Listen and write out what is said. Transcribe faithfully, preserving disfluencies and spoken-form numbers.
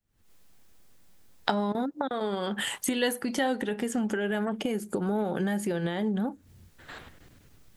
Oh, sí lo he escuchado, creo que es un programa que es como nacional, ¿no?